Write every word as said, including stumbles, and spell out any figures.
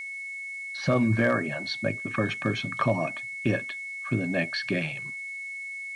Some variants make the first person caught "it" for the next game.